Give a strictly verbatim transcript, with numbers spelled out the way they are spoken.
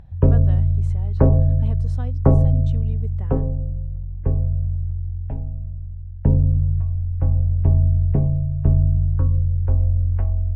Mother, he said, I have decided to send Julie with Dan.